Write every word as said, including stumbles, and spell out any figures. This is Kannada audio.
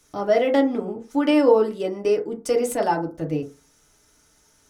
ಅವೆರಡನ್ನೂ ಫುಡೇಒಲ್ ಎಂದೇ ಉಚ್ಚರಿಸಲಾಗುತ್ತದೆ.